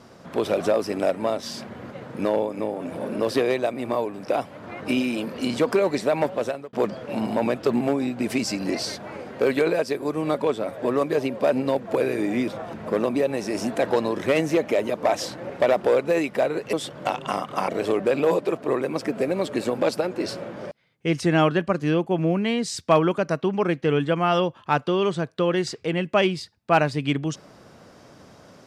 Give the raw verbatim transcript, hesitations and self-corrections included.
Pues alzados en armas no, no, no, no se ve la misma voluntad y, y yo creo que estamos pasando por momentos muy difíciles, pero yo le aseguro una cosa, Colombia sin paz no puede vivir. Colombia necesita con urgencia que haya paz para poder dedicarnos a, a, a resolver los otros problemas que tenemos, que son bastantes. El senador del Partido Comunes, Pablo Catatumbo, reiteró el llamado a todos los actores en el país para seguir buscando